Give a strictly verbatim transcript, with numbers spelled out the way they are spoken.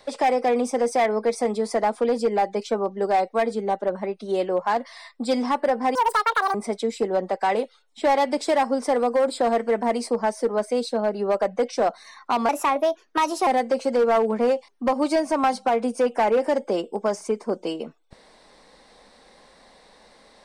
कार्यकारिणी सदस्य अॅडव्होकेट संजीव सदाफुले, जिल्हाध्यक्ष बबलू गायकवाड, जिल्हा प्रभारी टी ए लोहार, जिल्हा प्रभारी सचिव शिलवंत काळे, शहराध्यक्ष राहुल सर्वगोड, शहर प्रभारी सुहास सुरवसे, शहर युवक अध्यक्ष अमर साळवे, माजी शहराध्यक्ष देवा उघडे, बहुजन समाज पार्टीचे कार्यकर्ते उपस्थित होते.